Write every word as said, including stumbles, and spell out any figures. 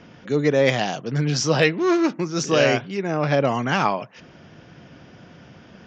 go get Ahab, and then just like, woo, just yeah. like, you know, head on out.